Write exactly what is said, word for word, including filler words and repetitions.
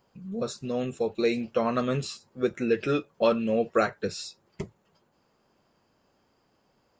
Was known for playing tournaments with little or no practice.